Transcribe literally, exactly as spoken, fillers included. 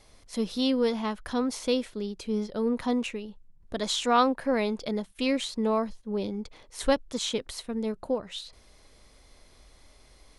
so he would have come safely to his own country. But a strong current and a fierce north wind swept the ships from their course.